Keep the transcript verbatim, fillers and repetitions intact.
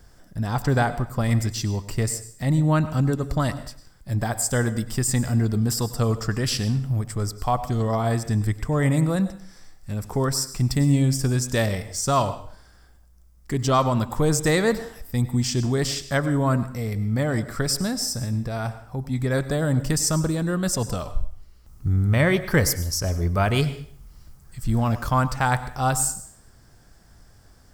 and after that proclaims that she will kiss anyone under the plant. And that started the kissing under the mistletoe tradition, which was popularized in Victorian England, and of course continues to this day. So, good job on the quiz, David. I think we should wish everyone a Merry Christmas, and uh, hope you get out there and kiss somebody under a mistletoe. Merry Christmas, everybody. If you want to contact us